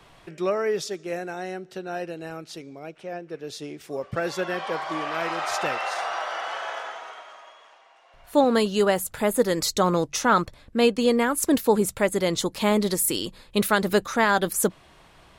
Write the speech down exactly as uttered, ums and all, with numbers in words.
Glorious again, I am tonight announcing my candidacy for President of the United States. Former U S President Donald Trump made the announcement for his presidential candidacy in front of a crowd of supporters.